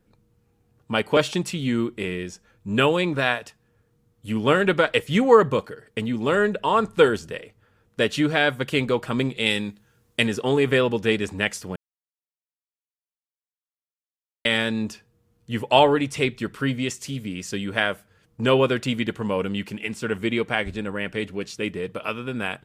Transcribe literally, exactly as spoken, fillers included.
My question to you is, knowing that you learned about, if you were a booker and you learned on Thursday that you have Vikingo coming in and his only available date is next Wednesday, and you've already taped your previous T V, so you have no other T V to promote him. You can insert a video package into Rampage, which they did, but other than that,